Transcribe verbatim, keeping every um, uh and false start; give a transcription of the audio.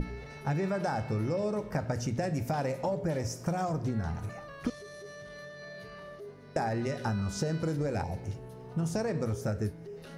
aveva dato loro capacità di fare opere straordinarie. Tutte le battaglie hanno sempre due lati. Non sarebbero state